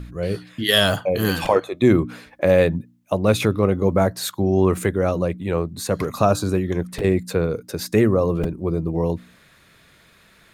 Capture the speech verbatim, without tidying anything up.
right? Yeah, and yeah. It's hard to do. And unless you're going to go back to school or figure out like, you know, separate classes that you're going to take to to stay relevant within the world,